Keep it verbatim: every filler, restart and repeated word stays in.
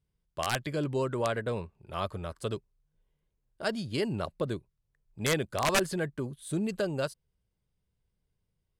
Particle board వాడటం నాకు నచ్చదు. అది ఏం నప్పదు, నేను కావలసినట్టు సున్నితంగా